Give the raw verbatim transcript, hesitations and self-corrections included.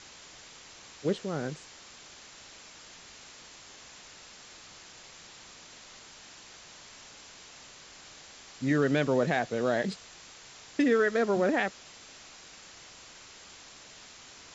Which ones? You remember what happened, right? You remember what happened.